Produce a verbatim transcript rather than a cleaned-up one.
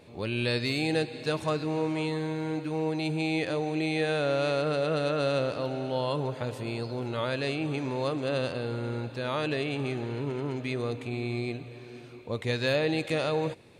والذين اتخذوا من دونه أولياء الله حفيظ عليهم وما أنت عليهم بوكيل وكذلك أوحى